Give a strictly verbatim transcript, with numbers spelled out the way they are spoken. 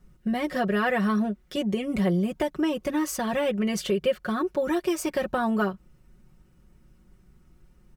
मैं घबरा रहा हूँ कि दिन ढलने तक मैं इतना सारा एडमिनिस्ट्रेटिव काम पूरा कैसे कर पाऊंगा।